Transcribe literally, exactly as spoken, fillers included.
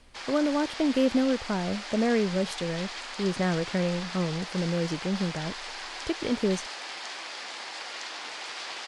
But when the watchman gave no reply, the merry roisterer, who was now returning home from a noisy drinking bout, took it into his